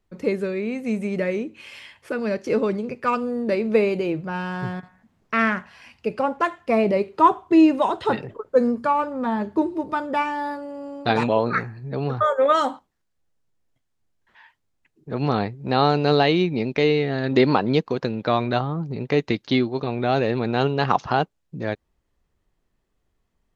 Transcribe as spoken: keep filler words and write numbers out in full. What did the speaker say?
Thế giới gì gì đấy, xong rồi nó triệu hồi những cái con đấy về để mà à cái con tắc kè đấy copy võ thuật của từng con mà Kung Fu Panda đã toàn bộ đúng đúng rồi không? Đúng không? đúng rồi nó nó lấy những cái ờ, điểm mạnh nhất của từng con đó, những cái tuyệt chiêu của con đó để mà nó nó học hết rồi